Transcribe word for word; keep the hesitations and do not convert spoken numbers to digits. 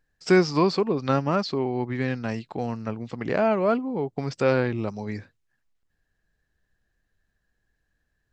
¿Ustedes dos solos nada más o viven ahí con algún familiar o algo? ¿O cómo está la movida?